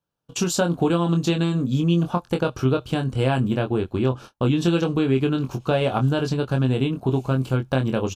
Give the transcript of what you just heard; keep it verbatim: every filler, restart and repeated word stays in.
출산 고령화 문제는 이민 확대가 불가피한 대안이라고 했고요. 어, 윤석열 정부의 외교는 국가의 앞날을 생각하며 내린 고독한 결단이라고